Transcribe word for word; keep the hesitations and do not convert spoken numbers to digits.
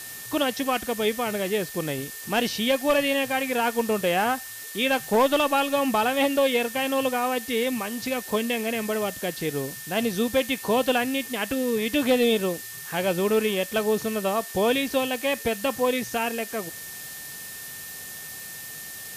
నచ్చి పట్టుకపోయి పండుగ చేసుకున్నాయి. మరి షియ్య కూర తినే కాడికి రాకుంటుంటాయా? ఈడ కోతుల బలగం బలమేందో ఎరకాయనోళ్ళు కాబట్టి మంచిగా కొండంగానే ఎంబడి పట్టుకొచ్చిర్రు. దాన్ని చూపెట్టి కోతులన్నిటిని అటు ఇటు గెదిమిర్రు. అగా చూడురి ఎట్లా కూర్చున్నదో, పోలీసు వాళ్ళకే పెద్ద పోలీసు సార్ లెక్క